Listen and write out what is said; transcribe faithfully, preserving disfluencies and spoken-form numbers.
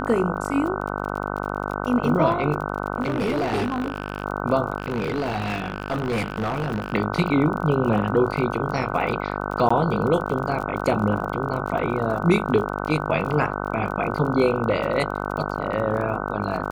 kỳ một xíu. Em em Đúng có rồi, em em em có nghĩ nghĩ giống là vậy không? vâng, em nghĩ là âm nhạc nó là một điều thiết yếu, nhưng mà đôi khi chúng ta phải có những lúc chúng ta phải trầm lại, chúng ta phải ờ, biết được cái khoảng lặng và khoảng không gian để có thể ờ, gọi là